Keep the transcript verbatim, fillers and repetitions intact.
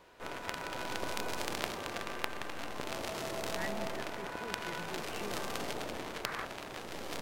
Алиса, ты хочешь быть черт?